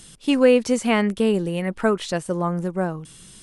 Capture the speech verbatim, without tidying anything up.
He waved his hand gaily and approached us along the road.